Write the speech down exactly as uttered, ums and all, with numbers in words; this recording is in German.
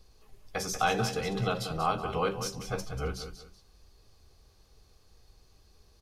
Es ist eines der international bedeutendsten Festivals.